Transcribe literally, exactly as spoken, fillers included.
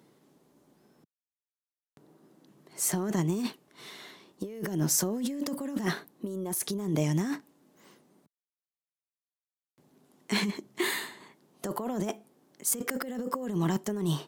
そうだね。優雅のそういうところがみんな好きなんだよな。ところで、せっかくラブコールもらったのに、